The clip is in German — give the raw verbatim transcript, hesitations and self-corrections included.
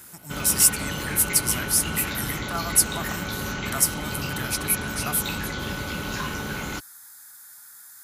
um das System Hilfe zur Selbsthilfe erlebbarer zu machen. Und das wollen wir mit der Stiftung schaffen.